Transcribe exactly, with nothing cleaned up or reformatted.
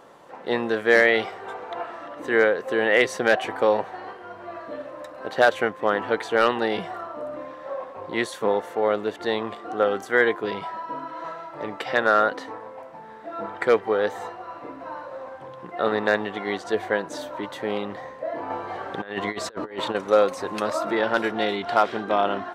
in the very through a, through an asymmetrical attachment point. Hooks are only useful for lifting loads vertically and cannot cope with only ninety degrees difference between ninety degree separation of loads. It must be one hundred eighty top and bottom.